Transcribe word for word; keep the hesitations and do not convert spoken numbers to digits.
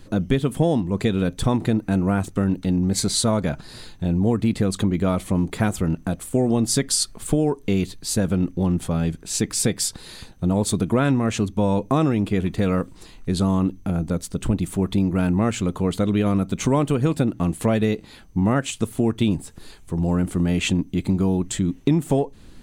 a bit of home located at Tompkin and Rathburn in Mississauga. And more details can be got from Catherine at four one six, four eight seven, one five six six. And also the Grand Marshal's Ball honouring Katie Taylor is on, uh, that's the twenty fourteen Grand Marshal, of course. That'll be on at the Toronto Hilton on Friday, March the fourteenth. For more information, you can go to info